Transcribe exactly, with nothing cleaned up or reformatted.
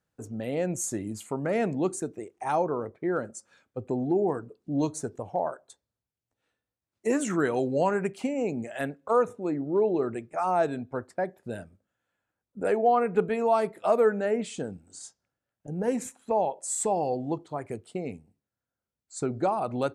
as man sees, for man looks at the outer appearance, but the Lord looks at the heart. Israel wanted a king, an earthly ruler to guide and protect them. They wanted to be like other nations, and they thought Saul looked like a king. So God let